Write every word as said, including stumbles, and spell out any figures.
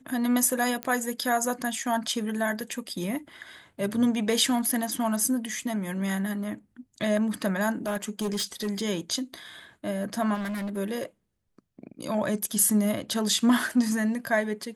Hani mesela yapay zeka zaten şu an çevirilerde çok iyi. E, bunun bir beş on sene sonrasını düşünemiyorum. Yani hani e, muhtemelen daha çok geliştirileceği için e, tamamen hani böyle o etkisini, çalışma düzenini kaybedecek